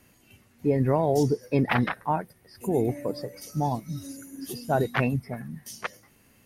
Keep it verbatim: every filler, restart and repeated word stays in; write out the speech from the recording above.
He enrolled in an art school for six months to study painting.